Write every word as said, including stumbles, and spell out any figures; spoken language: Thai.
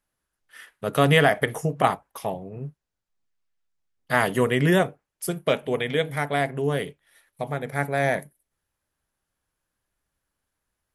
แล้วก็เนี่ยแหละเป็นคู่ปรับของอ่าอยู่ในเรื่องซึ่งเปิดตัวในเรื่องภาคแรกด้วยเขามาในภาคแรก